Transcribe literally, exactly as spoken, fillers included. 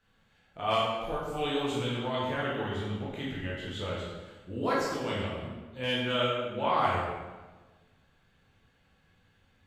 Uh, portfolios and in the wrong categories in the bookkeeping exercise. What's going on and uh, why?